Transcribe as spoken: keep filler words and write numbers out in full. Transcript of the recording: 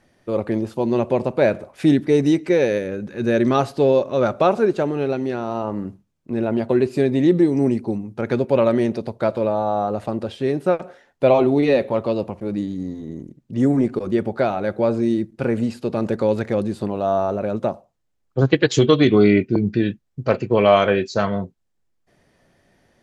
Allora, quindi sfondo una porta aperta. Philip K. Dick è- ed è rimasto, vabbè, a parte diciamo nella mia, nella mia collezione di libri un unicum, perché dopo raramente ho toccato la, la fantascienza, però lui è qualcosa proprio di, di unico, di epocale, ha quasi previsto tante cose che oggi sono la, la realtà. Cosa ti è piaciuto di lui più in, più in particolare, diciamo?